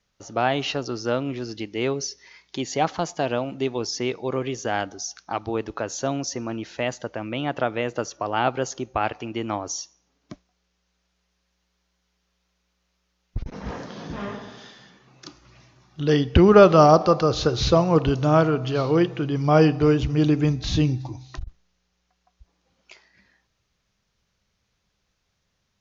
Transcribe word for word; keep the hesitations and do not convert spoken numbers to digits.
as baixas os anjos de Deus, que se afastarão de você horrorizados. A boa educação se manifesta também através das palavras que partem de nós. Leitura da ata da sessão ordinária, dia oito de maio de dois mil e vinte e cinco.